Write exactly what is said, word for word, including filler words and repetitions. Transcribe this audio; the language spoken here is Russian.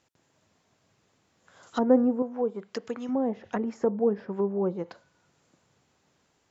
она не вывозит ты понимаешь алиса больше вывозит